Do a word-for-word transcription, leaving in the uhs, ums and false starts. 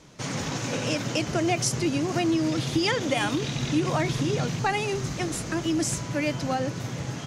It, it connects to you. When you heal them, you are healed. Parang yung, yung, ang imo spiritual